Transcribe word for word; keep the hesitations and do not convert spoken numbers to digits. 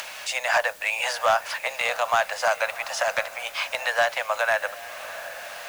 shine hadafin hizba, inda ya kamata sa karfi ta sa karfi, inda za ta yi magana da